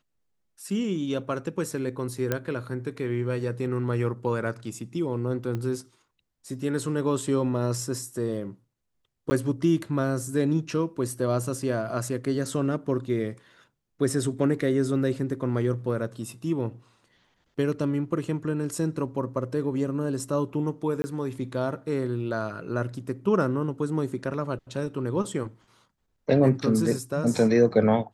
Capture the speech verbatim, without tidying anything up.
Sí, y aparte pues se le considera que la gente que vive allá tiene un mayor poder adquisitivo, ¿no? Entonces, si tienes un negocio más, este, pues boutique, más de nicho, pues te vas hacia, hacia aquella zona porque pues se supone que ahí es donde hay gente con mayor poder adquisitivo. Pero también, por ejemplo, en el centro, por parte de gobierno del estado, tú no puedes modificar el- la, la arquitectura, ¿no? No puedes modificar la fachada de tu negocio. Tengo Entonces entendi- estás, entendido que no.